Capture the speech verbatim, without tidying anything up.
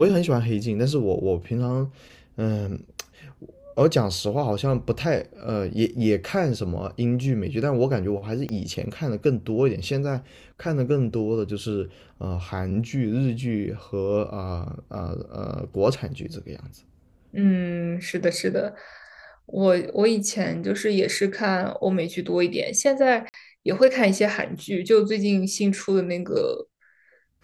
我也很喜欢黑镜，但是我我平常，嗯，我讲实话好像不太，呃，也也看什么英剧美剧，但我感觉我还是以前看的更多一点，现在看的更多的就是呃韩剧、日剧和啊呃呃呃国产剧这个样子。嗯，是的，是的，我我以前就是也是看欧美剧多一点，现在也会看一些韩剧，就最近新出的那个。